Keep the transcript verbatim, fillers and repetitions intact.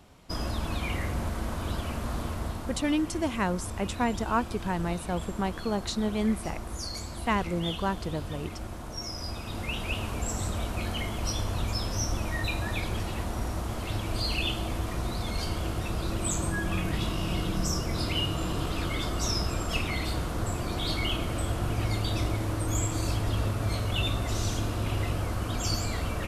Returning to the house, I tried to occupy myself with my collection of insects, sadly neglected of late.